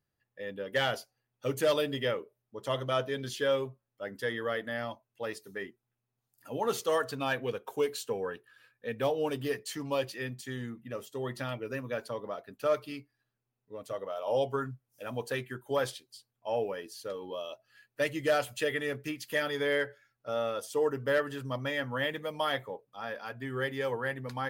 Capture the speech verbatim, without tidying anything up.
And, uh, guys, Hotel Indigo. We'll talk about the end of the show. But I can tell you right now, place to be. I want to start tonight with a quick story and don't want to get too much into, you know, story time because then we got to talk about Kentucky. We're going to talk about Auburn, and I'm going to take your questions always. So uh, thank you guys for checking in. Peach County there. Uh, Sorted Beverages, my man, Randy McMichael. I, I do radio with Randy McMichael